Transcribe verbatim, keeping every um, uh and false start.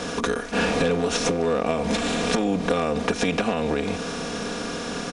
and it was for um, food um, to feed the hungry.